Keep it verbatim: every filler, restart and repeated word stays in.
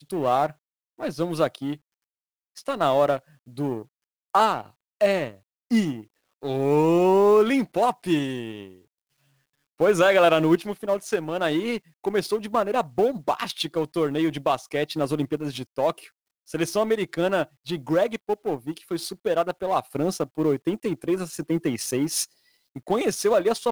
titular, mas vamos aqui. Está na hora do A, E, I, Olimpop! Pois é, galera, no último final de semana aí, começou de maneira bombástica o torneio de basquete nas Olimpíadas de Tóquio. A seleção americana de Greg Popovich foi superada pela França por oitenta e três a setenta e seis e conheceu ali a sua